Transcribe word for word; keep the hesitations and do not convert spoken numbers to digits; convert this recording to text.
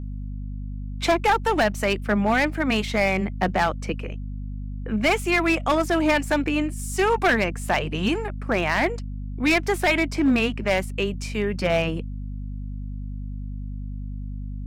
Check out the website for more information about ticketing. This year, we also have something super exciting planned. We have decided to make this a two-day